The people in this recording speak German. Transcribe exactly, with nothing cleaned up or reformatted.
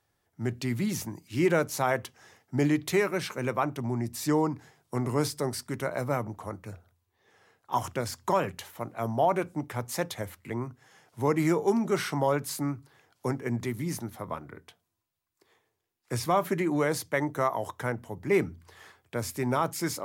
Mit Devisen jederzeit militärisch relevante Munition und Rüstungsgüter erwerben konnte. Auch das Gold von ermordeten K Z-Häftlingen wurde hier umgeschmolzen und in Devisen verwandelt. Es war für die U S-Banker auch kein Problem, dass die Nazis